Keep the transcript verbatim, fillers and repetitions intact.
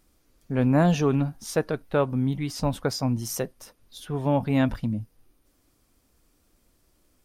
Le Nain jaune, sept octobre mille huit cent soixante-dix-sept, souvent réimprimé.